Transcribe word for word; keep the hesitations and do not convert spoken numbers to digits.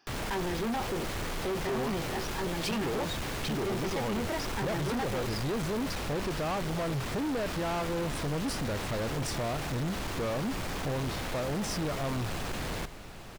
a la zona u, trenta meters an la zona dos, trenta meters an la zona dos. Wir sind heute da, wo man hundert Jahre von der Wüstenberg feiert, und zwar in Börn. Und bei uns hier am